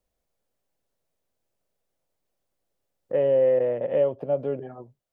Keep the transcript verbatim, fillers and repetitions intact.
É, é o treinador dela.